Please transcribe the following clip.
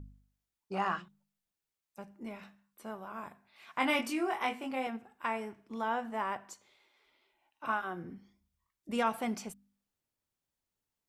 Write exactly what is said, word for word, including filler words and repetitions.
Yeah. Um, but yeah, it's a lot. And I do, I think I am, I love that, um, the authenticity